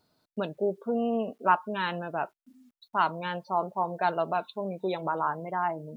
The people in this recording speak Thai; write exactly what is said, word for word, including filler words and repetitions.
เหมือนกูเพิ่งรับงานมาแบบสามงานซ้อนพร้อมกันแล้วแบบช่วงนี้กูยังบาลานซ์ไม่ได้มึง